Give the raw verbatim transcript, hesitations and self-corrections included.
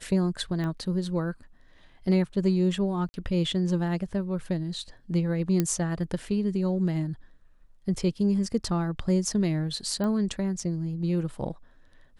Felix went out to his work, and after the usual occupations of Agatha were finished, the Arabian sat at the feet of the old man, and taking his guitar, played some airs so entrancingly beautiful